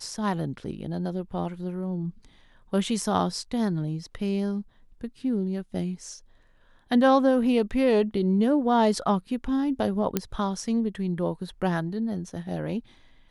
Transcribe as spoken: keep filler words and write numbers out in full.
silently in another part of the room, where she saw Stanley's pale, peculiar face, and although he appeared in no wise occupied by what was passing between Dorcas Brandon and Sir Harry,